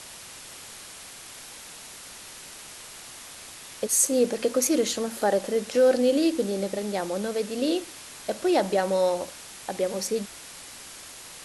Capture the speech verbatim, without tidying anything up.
Eh sì, perché così riusciamo a fare tre giorni lì, quindi ne prendiamo nove di lì e poi abbiamo, abbiamo sei